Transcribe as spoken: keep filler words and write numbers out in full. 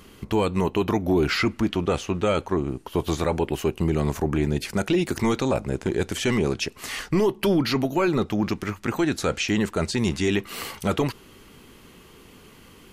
То одно, то другое, шипы туда-сюда, кто-то заработал сотни миллионов рублей на этих наклейках, но это ладно, это, это все мелочи. Но тут же, буквально тут же приходит сообщение в конце недели о том, что